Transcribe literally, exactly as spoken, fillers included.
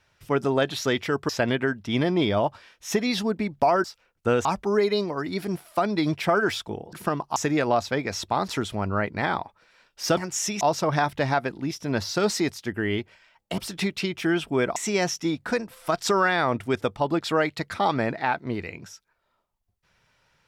For the legislature, Senator Dina Neal, cities would be barred the operating or even funding charter schools. From the City of Las Vegas sponsors one right now. Some also have to have at least an associate's degree. Substitute teachers would C S D couldn't futz around with the public's right to comment at meetings.